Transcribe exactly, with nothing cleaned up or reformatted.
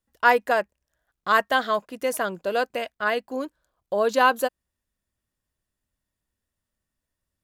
आयकात, आतां हांव कितें सांगतलों तें आयकून अजाप जाता